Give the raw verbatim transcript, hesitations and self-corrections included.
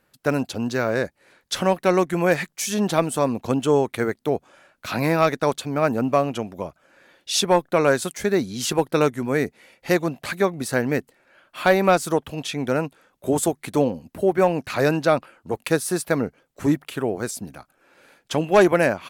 있다는 전제하에 천억 달러 규모의 핵 추진 잠수함 건조 계획도 강행하겠다고 천명한 연방정부가 십억 달러에서 최대 이십억 달러 규모의 해군 타격 미사일 및 하이마스로 통칭되는 고속기동 포병 다연장 로켓 시스템을 구입키로 했습니다. 정부가 이번에